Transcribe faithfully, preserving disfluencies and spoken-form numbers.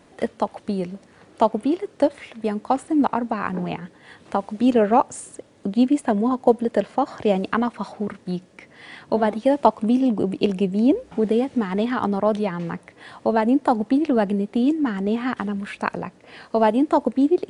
التقبيل. تقبيل الطفل بينقسم لأربع أنواع. تقبيل الرأس، دي بيسموها قبلة الفخر، يعني أنا فخور بيك. وبعد كده تقبيل الجبين، وديت معناها أنا راضي عنك. وبعدين تقبيل الوجنتين، معناها أنا مشتاق لك. وبعدين تقبيل